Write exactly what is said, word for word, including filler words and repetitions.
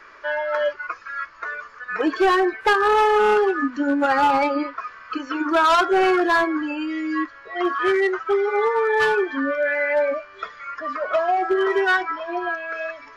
We can't find a way, 'cause you're all that I need. We can't find a way, 'cause you're all that I need.